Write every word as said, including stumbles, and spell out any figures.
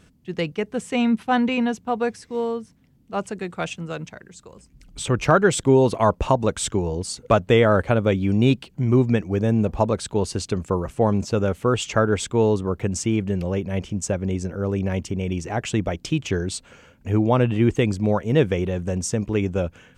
Do they get the same funding as public schools? Lots of good questions on charter schools. So charter schools are public schools, but they are kind of a unique movement within the public school system for reform. So the first charter schools were conceived in the late nineteen seventies and early nineteen eighties, actually by teachers who wanted to do things more innovative than simply the